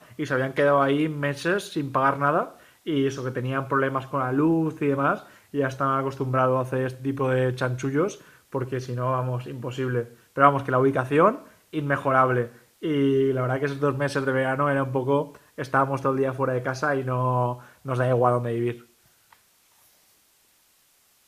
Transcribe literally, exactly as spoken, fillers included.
y se habían quedado ahí meses sin pagar nada y eso, que tenían problemas con la luz y demás y ya estaban acostumbrados a hacer este tipo de chanchullos porque si no, vamos, imposible. Pero vamos, que la ubicación, inmejorable. Y la verdad que esos dos meses de verano era un poco, estábamos todo el día fuera de casa y no nos da igual dónde vivir.